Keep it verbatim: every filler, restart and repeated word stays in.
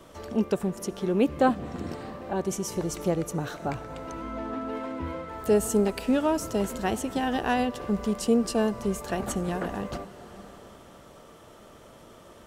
Unter fünfzig Kilometer, das ist für das Pferd jetzt machbar. Das sind der Kyros, der ist dreißig Jahre alt, und die Ginger, die ist dreizehn Jahre alt.